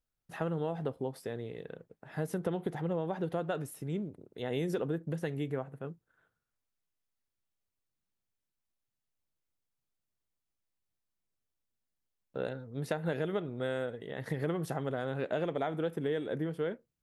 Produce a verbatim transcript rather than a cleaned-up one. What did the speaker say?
تحملها مره واحده وخلاص يعني. حاسس انت ممكن تحملها مره واحده وتقعد بقى بالسنين، يعني ينزل ابديت مثلا جيجا واحده، فاهم؟ آه، مش عارف، غالبا آه، يعني غالبا مش هحملها. انا اغلب الالعاب دلوقتي اللي هي القديمه شويه